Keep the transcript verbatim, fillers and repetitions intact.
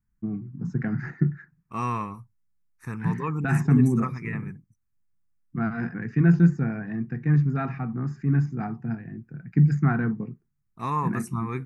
مم. بس كان اه، كان الموضوع ده بالنسبة احسن لي مود بصراحة اصلا. جامد. ما في ناس لسه، يعني انت كده مش مزعل حد، بس في ناس زعلتها، يعني انت اكيد بتسمع راب برضه. اه، يعني بسمع اكيد. ويجز